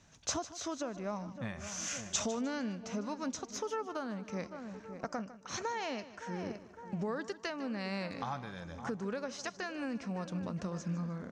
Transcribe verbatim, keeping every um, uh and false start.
첫 소절이요? 네. 저는 대부분 첫 소절보다는 이렇게 약간 하나의 그 월드 때문에 아, 그 노래가 시작되는 경우가 좀 많다고 생각을